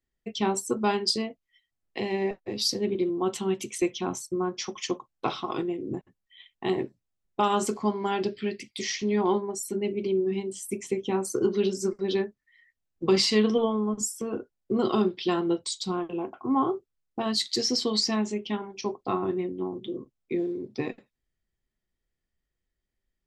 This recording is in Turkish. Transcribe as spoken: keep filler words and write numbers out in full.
zekası bence e, işte ne bileyim matematik zekasından çok çok daha önemli. Yani bazı konularda pratik düşünüyor olması, ne bileyim mühendislik zekası, ıvırı zıvırı başarılı olmasını ön planda tutarlar. Ama ben açıkçası sosyal zekanın çok daha önemli olduğu yönünde